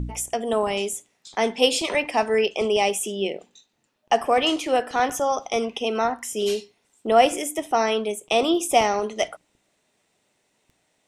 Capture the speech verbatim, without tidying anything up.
of noise on patient recovery in the I C U. According to a consult in K-Moxie, noise is defined as any sound that